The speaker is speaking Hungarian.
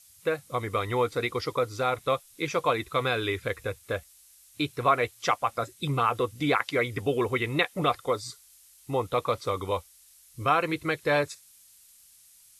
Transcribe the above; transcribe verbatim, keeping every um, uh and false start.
amibe a nyolcadikosokat zárta, és a kalitka mellé fektette. Itt van egy csapat az imádott diákjaidból, hogy ne unatkozz, mondta kacagva. Bármit megtehetsz,